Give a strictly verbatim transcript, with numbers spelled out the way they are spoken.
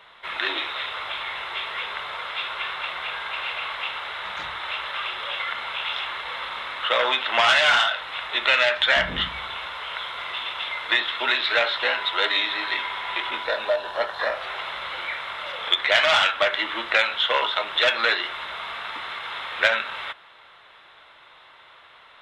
So with Maya you can attract these foolish rascals very easily if you can manufacture. You cannot, but if you can show some jugglery, then